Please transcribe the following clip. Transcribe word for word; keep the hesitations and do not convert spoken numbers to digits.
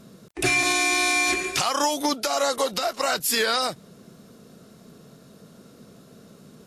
Та руку, дорогой, дай пройти, а?